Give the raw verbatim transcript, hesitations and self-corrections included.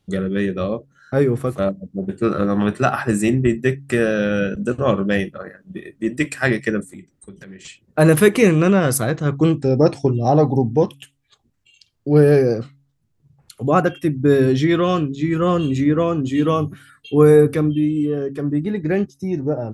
جلابية ده اه. ايوه فاكره. فلما بت- لما بتلقح الزين بيديك آه، دينار باين اه، يعني بي- بيديك حاجة كده في ايدك وانت ماشي. انا فاكر ان انا ساعتها كنت بدخل على جروبات و- وبقعد اكتب جيران جيران جيران جيران، وكان بي كان بيجي لي جيران كتير بقى.